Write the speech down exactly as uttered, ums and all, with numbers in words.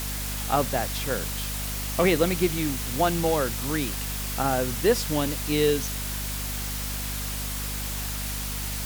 of that church. Okay, let me give you one more Greek. Uh, this one is